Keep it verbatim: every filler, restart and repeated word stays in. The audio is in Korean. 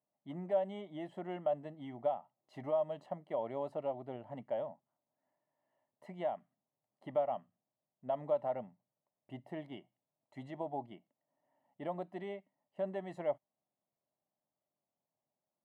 인간이 예수를 만든 이유가 지루함을 참기 어려워서라고들 하니까요. 특이함, 기발함, 남과 다름, 비틀기, 뒤집어보기 이런 것들이 현대미술의